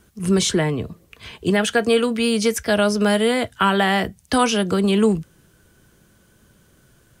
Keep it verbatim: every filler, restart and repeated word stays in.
w myśleniu. I na przykład nie lubi dziecka Rosemary, ale to, że go nie lubi,